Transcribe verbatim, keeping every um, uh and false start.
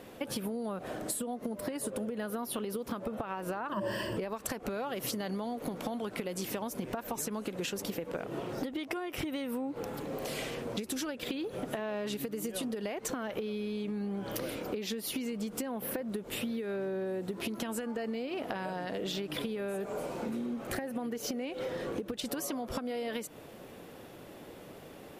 Ils vont se rencontrer, se tomber les uns sur les autres un peu par hasard et avoir très peur et finalement comprendre que la différence n'est pas forcément quelque chose qui fait peur. Depuis quand écrivez-vous ? J'ai toujours écrit, euh, j'ai fait des études de lettres et, et je suis éditée en fait depuis, euh, depuis une quinzaine d'années. Euh, j'ai écrit euh, treize bandes dessinées. Les Pochitos, c'est mon premier